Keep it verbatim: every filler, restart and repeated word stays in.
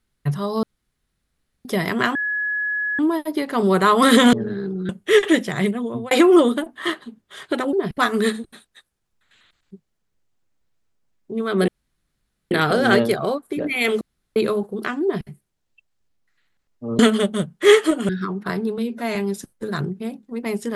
À thôi, trời ấm ấm á, chứ còn mùa đông á, chạy nó quéo luôn á, nó đóng mà quăng. Nhưng mà mình ở Còn ở ờ, chỗ phía dạ, Nam Rio cũng ấm mà. ừ, Không phải như mấy bang xứ lạnh khác, mấy bang xứ